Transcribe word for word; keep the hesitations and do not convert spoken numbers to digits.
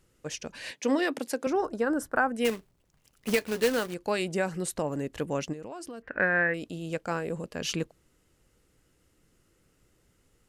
Що. Чому я про це кажу? Я насправді, як людина, в якої діагностований тривожний розлад, е, і яка його теж лікує,